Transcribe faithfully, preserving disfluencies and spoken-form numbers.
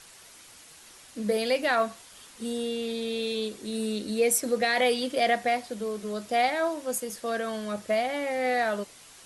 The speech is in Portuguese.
Bem legal. E, e, e esse lugar aí era perto do, do hotel? Vocês foram a pé?